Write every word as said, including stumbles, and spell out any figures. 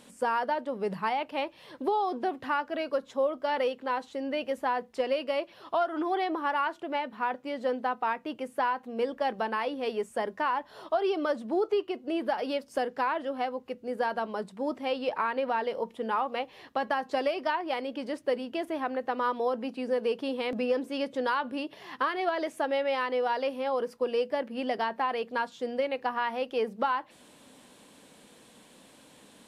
ज्यादा जो विधायक हैं वो उद्धव ठाकरे को छोड़कर एकनाथ शिंदे के साथ चले गए और उन्होंने महाराष्ट्र में भारतीय जनता पार्टी के साथ मिलकर बनाई है ये सरकार। और ये मजबूती कितनी, ये सरकार जो है वो कितनी ज्यादा मजबूत है ये आने वाले उपचुनाव में पता चलेगा। यानी कि जिस तरीके से हमने तमाम और भी चीजें देखी हैं, बीएमसी के चुनाव भी आने वाले समय में आने वाले हैं और इसको लेकर भी लगातार एकनाथ शिंदे ने कहा है कि इस बार